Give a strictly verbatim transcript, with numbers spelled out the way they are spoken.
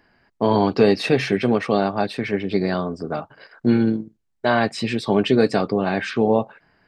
哦，对，确实这么说来的话，确实是这个样子的。嗯，那其实从这个角度来说，